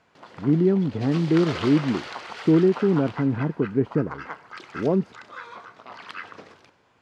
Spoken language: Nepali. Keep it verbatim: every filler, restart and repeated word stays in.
विलियम भ्यान्डेर हेडले शोलेको नरसंहारको दृश्यलाई वन्स